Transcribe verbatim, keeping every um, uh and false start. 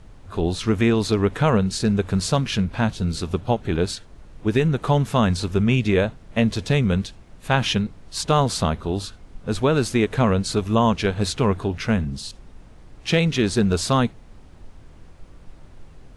reveals a recurrence in the consumption patterns of the populace, within the confines of the media, entertainment, fashion, style cycles, as well as the occurrence of larger historical trends. Changes in the psyche